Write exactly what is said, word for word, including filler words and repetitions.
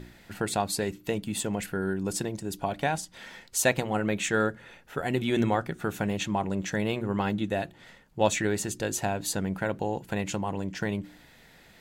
First off, say thank you so much for listening to this podcast. Second, want to make sure for any of you in the market for financial modeling training, remind you that Wall Street Oasis does have some incredible financial modeling training.